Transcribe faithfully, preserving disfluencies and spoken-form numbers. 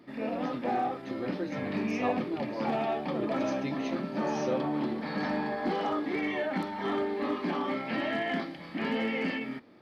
To represent South Melbourne with distinction so clear.